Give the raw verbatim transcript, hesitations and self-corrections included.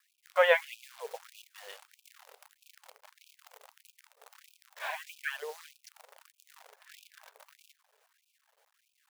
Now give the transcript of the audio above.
ก็ยังเห็นอยู่ปกติดีใครไม่รู้